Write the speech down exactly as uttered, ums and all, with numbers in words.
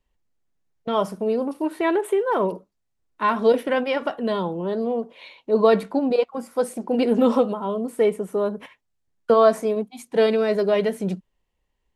Nossa, comigo não funciona assim, não. Arroz pra mim é... va- Não, eu não... Eu gosto de comer como se fosse comida normal. Eu não sei se eu sou, sou assim, muito estranho, mas eu gosto assim, de